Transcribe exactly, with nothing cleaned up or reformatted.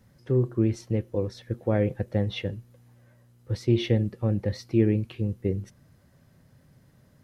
Two grease nipples requiring attention, positioned on the steering kingpins.